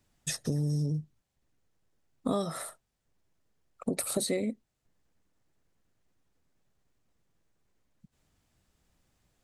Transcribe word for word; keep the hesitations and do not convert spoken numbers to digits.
주고. 아, 어떡하지?